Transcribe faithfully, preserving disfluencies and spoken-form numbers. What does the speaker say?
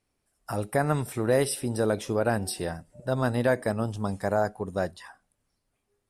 El cant em floreix fins a l'exuberància, de manera que no ens mancarà cordatge.